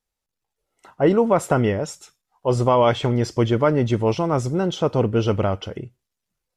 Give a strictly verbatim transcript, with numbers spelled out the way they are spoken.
A ilu was tam jest? Ozwała się niespodziewanie dziwożona z wnętrza torby żebraczej.